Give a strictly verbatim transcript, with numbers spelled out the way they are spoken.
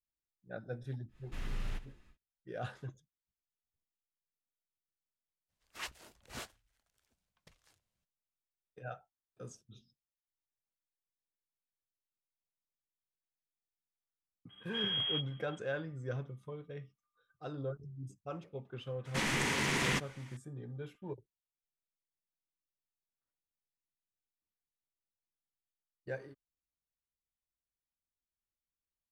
Ja, natürlich. Ja, ja, das. Und ganz ehrlich, sie hatte voll recht. Alle Leute, die SpongeBob geschaut haben, sind einfach ein bisschen neben der Spur. Ja,